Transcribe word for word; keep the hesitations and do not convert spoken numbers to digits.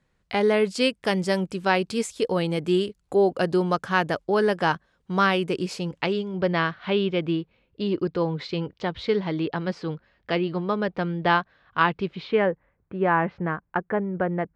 allergic ꯀꯟꯖꯪꯛꯇꯤꯚꯥꯏꯇꯤꯁꯀꯤ ꯑꯣꯏꯅꯗꯤ ꯀꯣꯛ ꯑꯗꯨ ꯃꯈꯥꯗ ꯑꯣꯜꯂꯒ ꯃꯥꯢꯗ ꯏꯁꯤꯡ ꯑꯌꯤꯡꯕꯅ ꯍꯩꯔꯗꯤ ꯏ ꯎꯇꯣꯡꯁꯤꯡ ꯆꯞꯁꯤꯜꯍꯜꯂꯤ ꯑꯃꯁꯨꯡ ꯀꯔꯤꯒꯨꯝꯕ ꯃꯇꯝꯗ ꯑꯥꯔꯇꯤꯐꯤꯁ꯭ꯌꯦꯜ ꯇꯤꯌꯥꯔꯁꯅ ꯑꯀꯟꯕ ꯅꯠ